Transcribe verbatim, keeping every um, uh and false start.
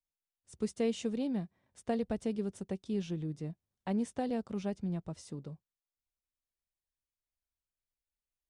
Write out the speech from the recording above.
Спустя еще время стали подтягиваться такие же люди, они стали окружать меня повсюду.